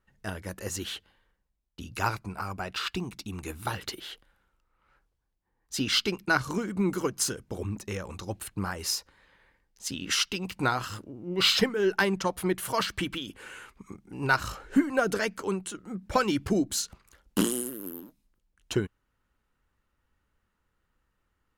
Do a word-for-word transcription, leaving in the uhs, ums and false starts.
ärgert er sich. Die Gartenarbeit stinkt ihm gewaltig. »Sie stinkt nach Rübengrütze«, brummt er und rupft Mais. »Sie stinkt nach Schimmel-Eintopf mit Froschpipi, nach Hühnerdreck und Ponypups.«